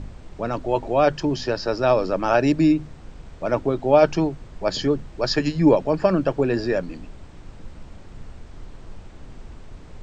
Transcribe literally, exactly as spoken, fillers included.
wanakuwako watu siasa zao za magharibi, wanakuweko watu wasio wasiojijua. Kwa mfano nitakuelezea mimi.